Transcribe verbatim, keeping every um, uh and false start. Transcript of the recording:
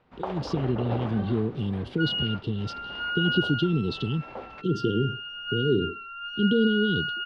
Very excited to have him here on our first podcast. Thank you for joining us, John. Thanks, Eddie. How are you? I'm doing all right.